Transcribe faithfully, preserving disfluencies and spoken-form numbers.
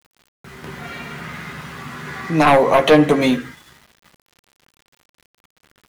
Now attend to me.